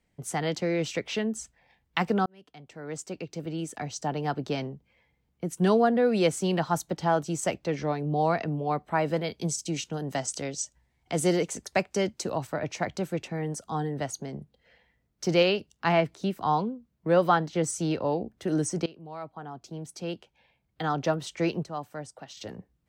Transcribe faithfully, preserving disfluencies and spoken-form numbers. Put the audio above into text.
and sanitary restrictions, economic and touristic activities are starting up again. It's no wonder we are seeing the hospitality sector drawing more and more private and institutional investors, as it is expected to offer attractive returns on investment. Today, I have Keith Ong, RealVantage's C E O, to elucidate more upon our team's take, and I'll jump straight into our first question.